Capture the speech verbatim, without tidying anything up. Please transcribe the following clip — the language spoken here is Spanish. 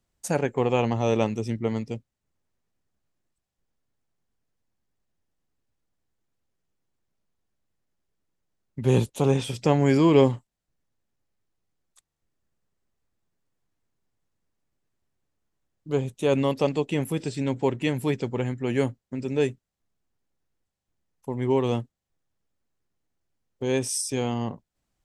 A recordar más adelante simplemente. Bertale, eso está muy duro. Bestia, no tanto quién fuiste, sino por quién fuiste, por ejemplo, yo. ¿Me entendéis? Por mi gorda. Bestia.